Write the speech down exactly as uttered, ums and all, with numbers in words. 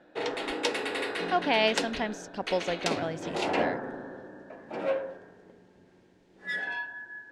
Okay, sometimes couples like don't really see each other.